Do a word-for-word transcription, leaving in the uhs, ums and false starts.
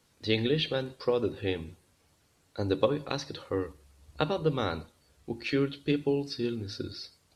The Englishman prodded him, and the boy asked her about the man who cured people's illnesses.